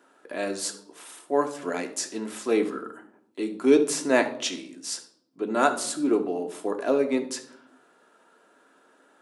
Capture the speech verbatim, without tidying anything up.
as forthright in flavor, a good snack cheese, but not suitable for elegant